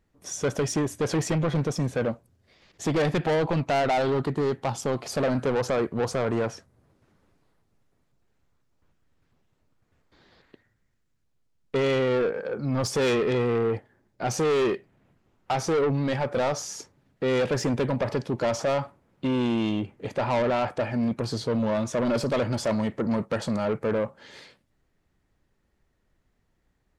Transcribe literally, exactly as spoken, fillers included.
So, Estoy, si- te soy cien por ciento sincero. Si querés te puedo contar algo que te pasó que solamente vos, sab- vos sabrías. Eh, no sé, eh, hace, hace un mes atrás eh, recién te compraste tu casa y estás ahora, estás en el proceso de mudanza. Bueno, eso tal vez no sea muy, per- muy personal, pero